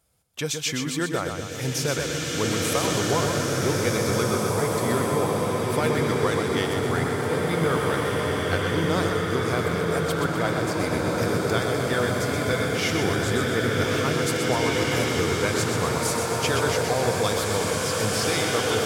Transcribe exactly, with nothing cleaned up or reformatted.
Just, Just choose, choose your diamond and set it. When you've found the one, you'll get it delivered right to your door. Finding the right engagement ring will be nerve-wracking. At Blue Nile, you'll have the expert guidance needed and a diamond guarantee that ensures you're getting the highest quality at the best price. Cherish all of life's moments and save up to